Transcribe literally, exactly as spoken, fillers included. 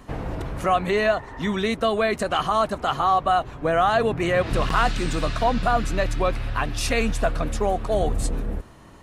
From here, you lead the way to the heart of the harbor, where I will be able to hack into the compound's network and change the control codes.